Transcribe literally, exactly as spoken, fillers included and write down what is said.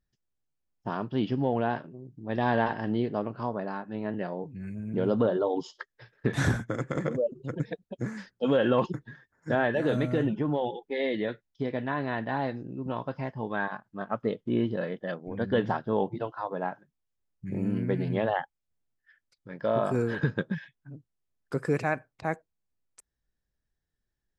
สามสี่ชั่วโมงแล้วไม่ได้ละอันนี้เราต้องเข้าไปละไม่งั้นเดี๋ยวอืเดี๋ยวระเบิดม ลงระเบิดระเบิดลงได้เอถ้าเกิดไม่เกินหนึ่งอชั่วโมงโอเคเดี๋ยวเคลียร์กันหน้างานได้ลูกน้องก็แค่โทรมามาอัปเดตพี่เฉยแต่โหอืถ้าเกินสามชั่วโมมงพี่ต้องเข้าไปละอือืมเป็นอย่างเงี้ยแหละมมันก็ ก็คือก็คือถ้าถ้า